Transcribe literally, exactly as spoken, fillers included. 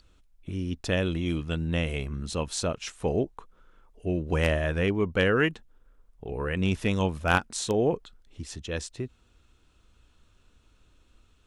He tell you the names of such folk, or where they were buried, or anything of that sort?" he suggested.